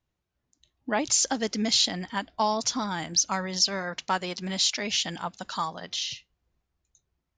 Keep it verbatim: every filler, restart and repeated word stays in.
Rights of admission at all times are reserved by the administration of the college.